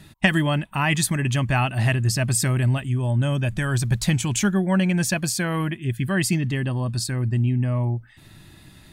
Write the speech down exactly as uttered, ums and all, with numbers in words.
Hey everyone, I just wanted to jump out ahead of this episode and let you all know that there is a potential trigger warning in this episode. If you've already seen the Daredevil episode, then you know